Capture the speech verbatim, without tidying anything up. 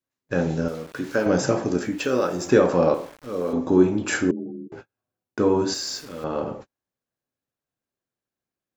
and uh, prepare myself for the future lah, instead of uh, uh, going through those uh,